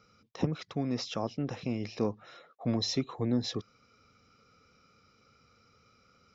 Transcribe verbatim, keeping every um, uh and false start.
Тамхи түүнээс ч олон дахин илүү хүмүүсийг хөнөөн сүйтгэдэг.